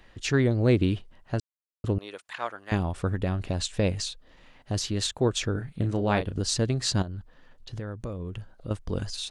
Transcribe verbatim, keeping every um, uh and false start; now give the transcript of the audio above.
The mature young lady has little need of powder now for her downcast face, as he escorts her in the light of the setting sun to their abode of bliss.